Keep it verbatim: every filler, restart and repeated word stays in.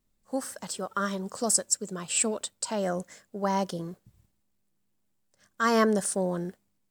hoof at your iron closets with my short tail wagging. I am the fawn,